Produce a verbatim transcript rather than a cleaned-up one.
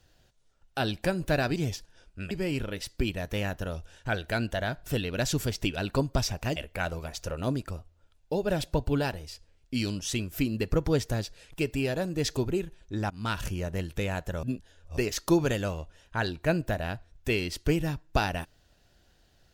Alcántara Vires vive y respira teatro. Alcántara celebra su festival con pasacalle, mercado gastronómico, obras populares y un sinfín de propuestas que te harán descubrir la magia del teatro. Descúbrelo. Alcántara te espera para...